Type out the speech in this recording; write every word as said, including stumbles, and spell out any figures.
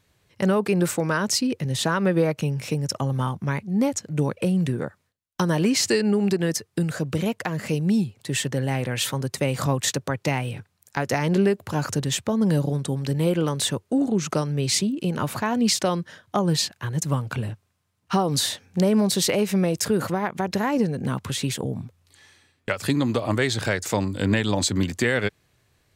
En ook in de formatie en de samenwerking ging het allemaal maar net door één deur. Analisten noemden het een gebrek aan chemie tussen de leiders van de twee grootste partijen. Uiteindelijk brachten de spanningen rondom de Nederlandse Uruzgan-missie in Afghanistan alles aan het wankelen. Hans, neem ons eens even mee terug. Waar, waar draaide het nou precies om? Ja, het ging om de aanwezigheid van Nederlandse militairen